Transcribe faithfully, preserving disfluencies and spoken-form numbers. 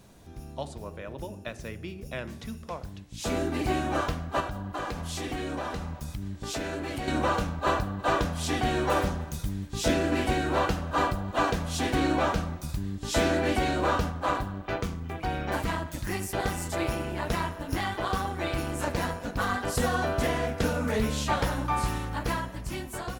Also available, S A B and two-part. Shoo-be-doo-wop-bop-bop, shoo-doo-wop. Shoo-be-doo-wop-bop-bop, shoo-doo-wop. Shoo-be-doo-wop-bop-bop, shoo-doo-wop. Shoo-be-doo-wop-bop. I got the Christmas tree, I got the memories, I got the bunch of decorations, I got the tinsel.